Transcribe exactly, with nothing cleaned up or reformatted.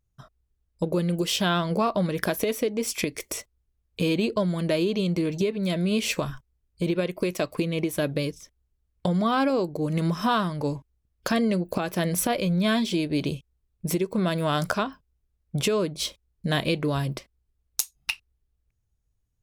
Ogwo nigushangwa omuri Kasese district eri omunda y'irindiro ry'ebinyamaishwa eri barikweta Queen Elizabeth. Omwaro ogu ni muhango kandi nigukwatanisa enyanja ibiri ziri kumanywa nka George na Edward.